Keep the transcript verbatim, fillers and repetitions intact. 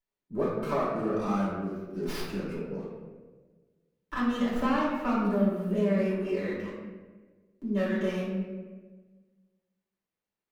What caught your eye with this schedule? I mean, aside from the very weird Notre Dame